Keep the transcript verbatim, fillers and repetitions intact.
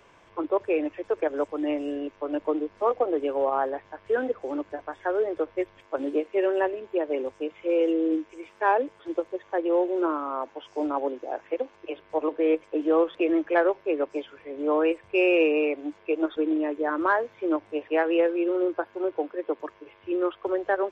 contó que en efecto que habló con el, con el conductor cuando llegó a la estación, dijo, bueno, ¿qué ha pasado? Y entonces cuando ya hicieron la limpia de lo que es el cristal, pues entonces cayó una, pues con una bolilla de acero. Y es por lo que ellos tienen claro que lo que sucedió es que, que no se venía ya mal, sino que sí había habido un impacto muy concreto, porque sí nos comentaron